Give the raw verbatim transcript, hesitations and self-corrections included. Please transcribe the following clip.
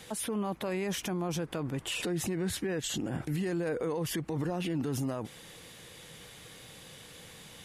No to jeszcze może to być. To jest niebezpieczne. Wiele osób obrażeń doznało.